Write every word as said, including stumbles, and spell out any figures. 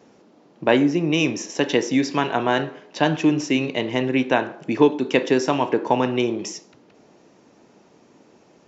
By using names such as Yusman Aman, Chan Chun Sing and Henry Tan, we hope to capture some of the common names.